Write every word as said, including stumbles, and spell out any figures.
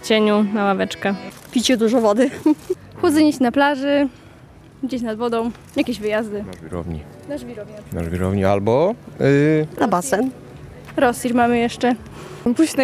W cieniu, na ławeczkę. Picie dużo wody. Chłodzenie się na plaży, gdzieś nad wodą, jakieś wyjazdy. Na żwirowni. Na żwirowni. Na żwirowni albo... Yy... Na basen. Rosir mamy jeszcze. Pójść na